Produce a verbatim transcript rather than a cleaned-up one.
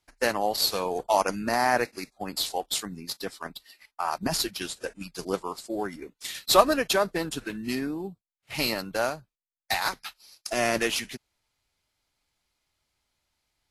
then also automatically points folks from these different uh, messages that we deliver for you. So I'm going to jump into the new Handa app, and as you can